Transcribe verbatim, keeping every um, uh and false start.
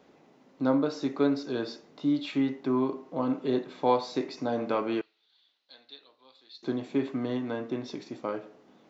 Number sequence is T three two one eight four six nine W and date of birth is twenty Fifth May nineteen sixty five.